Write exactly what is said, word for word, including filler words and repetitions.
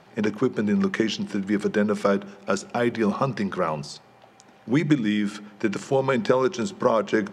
and equipment in locations that we have identified as ideal hunting grounds. We believe that the former intelligence project